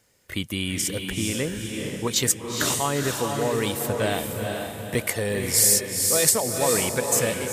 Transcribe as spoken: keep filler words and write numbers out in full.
P Ds appealing, which is kind of a worry for them, because, well, it's not a worry, but it's a,